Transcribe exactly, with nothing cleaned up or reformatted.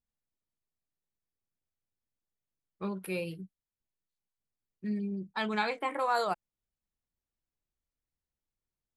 Ok. Mm, ¿alguna vez te has robado algo?